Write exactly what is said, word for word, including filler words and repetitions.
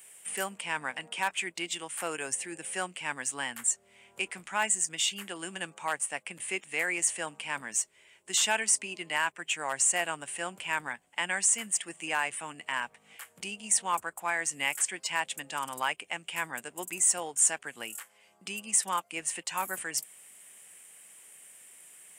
film camera and capture digital photos through the film camera's lens. It comprises machined aluminum parts that can fit various film cameras. The shutter speed and aperture are set on the film camera and are synced with the iPhone app. DigiSwap requires an extra attachment on a Leica M camera that will be sold separately. DigiSwap gives photographers